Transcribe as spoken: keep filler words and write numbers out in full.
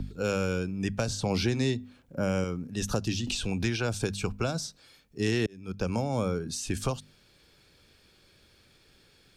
euh, n'est pas sans gêner euh, les stratégies qui sont déjà faites sur place, et notamment euh, s'efforce